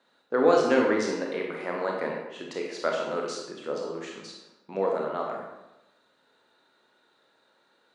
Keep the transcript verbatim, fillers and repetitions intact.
There was no reason that Abraham Lincoln should take special notice of these resolutions, more than another.